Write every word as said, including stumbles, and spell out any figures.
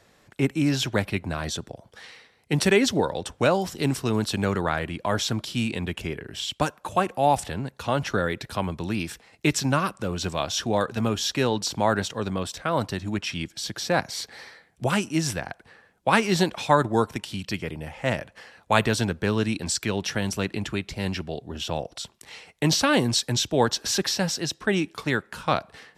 It is recognizable. In today's world, wealth, influence, and notoriety are some key indicators, but quite often, contrary to common belief, it's not those of us who are the most skilled, smartest, or the most talented who achieve success. Why is that? Why isn't hard work the key to getting ahead? Why doesn't ability and skill translate into a tangible result? In science and sports, success is pretty clear-cut.